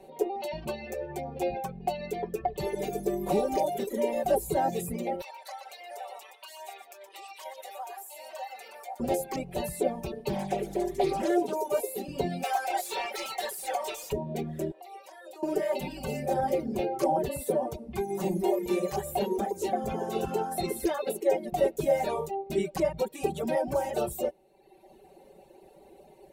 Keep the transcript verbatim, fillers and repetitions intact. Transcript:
Hvor måtte drevet seg det sier una explicación dejando vacía esa habitación, una herida en mi corazón. ¿Cómo me vas a marchar si sabes que yo te quiero y que por ti yo me muero?